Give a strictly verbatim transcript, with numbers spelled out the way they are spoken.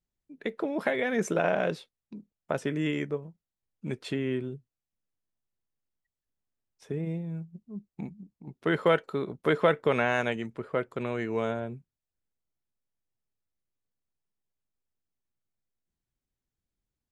Es como un hack and slash, facilito, de chill. Sí. mm, Puedes jugar con, puedes jugar con Anakin, puedes jugar con Obi-Wan.